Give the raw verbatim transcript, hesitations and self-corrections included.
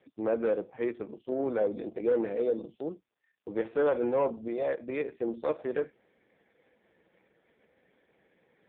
مدى ربحية الأصول أو الإنتاجية النهائية للأصول، وبيحسبها بأن هو بيقسم صافي ربح